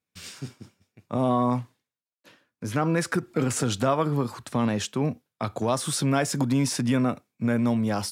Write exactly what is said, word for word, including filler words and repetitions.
А, не знам, днеска разсъждавах върху това нещо. Ако аз осемнайсет години седя на, на едно място,